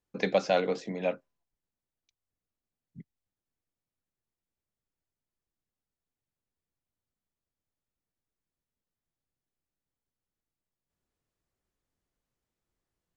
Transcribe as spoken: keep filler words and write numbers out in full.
¿Te pasa algo similar?